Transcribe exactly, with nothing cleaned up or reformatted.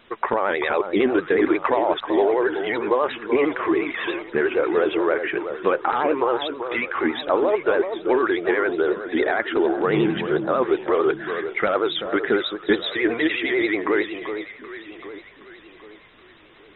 For crying out in the daily cross, Lord, you must increase. There's that resurrection. But I must decrease. I love that wording there in the, the actual arrangement of it, Brother Travis, because it's the initiating grace.